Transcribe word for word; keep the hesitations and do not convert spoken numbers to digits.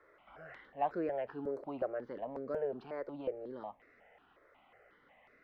แล้วคือยังไงคือมึงคุยกับมันเสร็จแล้วมึงก็ลืมแช่ตู้เย็นนี้เหรอ